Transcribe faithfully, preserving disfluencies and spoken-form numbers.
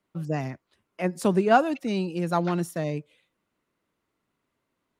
That. And so the other thing is I wanna say